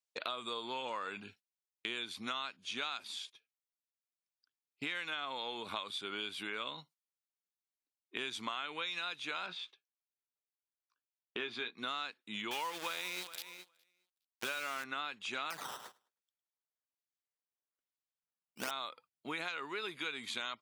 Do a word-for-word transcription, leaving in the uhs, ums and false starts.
of the Lord is not just. Hear now, O house of Israel, is my way not just? Is it not your ways that are not just? Now, we had a really good example